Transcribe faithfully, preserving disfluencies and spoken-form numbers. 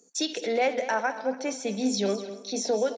Tic l'aide à raconter ses visions qui sont